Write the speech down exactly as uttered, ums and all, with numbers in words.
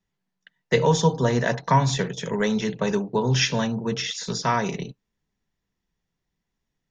They also played at concerts arranged by the Welsh Language Society.